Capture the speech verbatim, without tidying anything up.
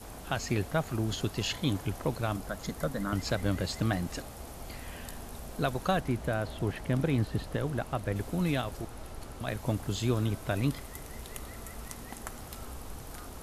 ħasil ta' flus u tixħin fil-programm ta' ċittadinanza b'investiment. L-avukati ta' Sur Xkembri insistew li qabel ikunu jafu ma' il-konklużjoni tal-inkjesta